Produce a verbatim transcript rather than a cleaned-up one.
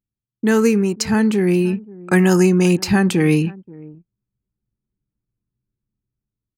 Noli me tangere or noli me tangere.